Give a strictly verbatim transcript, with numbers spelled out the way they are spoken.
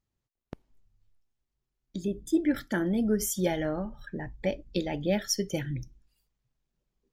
Les Tiburtins négocient alors la paix et la guerre se termine.